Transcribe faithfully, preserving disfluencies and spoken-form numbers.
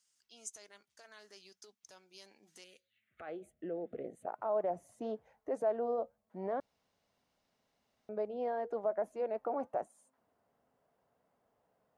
Instagram, canal de YouTube también de País Lobo Prensa. Ahora sí, te saludo. ¿No? Bienvenida de tus vacaciones, ¿cómo estás?